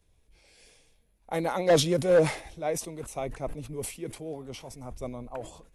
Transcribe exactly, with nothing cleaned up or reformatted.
eine engagierte Leistung gezeigt hat, nicht nur vier Tore geschossen hat, sondern auch